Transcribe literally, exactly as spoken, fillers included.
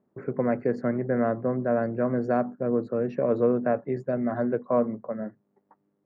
کمک‌رسانی به مردم در انجام ضبط و گزارش آزار و تبعیض در محل کار می‌کنم.